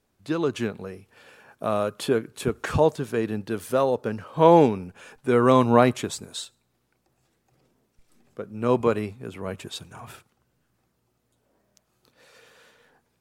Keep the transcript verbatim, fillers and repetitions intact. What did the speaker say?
diligently uh, to, to cultivate and develop and hone their own righteousness. But nobody is righteous enough.